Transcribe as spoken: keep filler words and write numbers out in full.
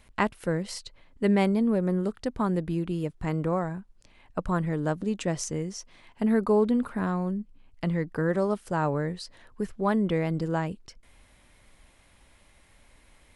At first, the men and women looked upon the beauty of Pandora, upon her lovely dresses, and her golden crown, and her girdle of flowers, with wonder and delight.